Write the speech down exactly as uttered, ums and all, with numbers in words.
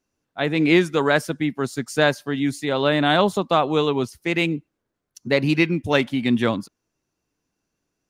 I think, is the recipe for success for U C L A. And I also thought, Will, it was fitting that he didn't play Keegan Jones.